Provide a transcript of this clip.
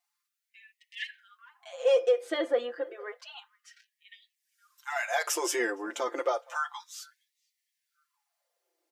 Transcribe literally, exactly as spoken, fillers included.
It, it says that you could be redeemed. Alright, Axel's here. We're talking about Purgles.